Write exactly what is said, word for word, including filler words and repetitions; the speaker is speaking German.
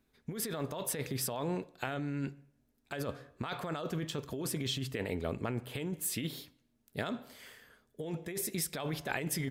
muss ich dann tatsächlich sagen, ähm, also Marko Arnautovic hat große Geschichte in England. Man kennt sich, ja, und das ist, glaube ich, der einzige